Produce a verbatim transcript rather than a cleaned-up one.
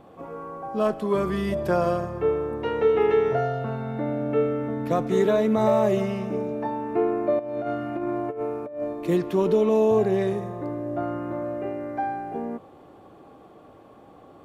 La tua vita capirai mai che il tuo dolore